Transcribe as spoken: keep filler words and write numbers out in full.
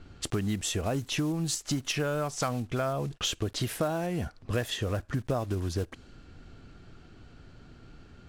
Disponible sur iTunes, Stitcher, SoundCloud, Spotify, bref sur la plupart de vos applis.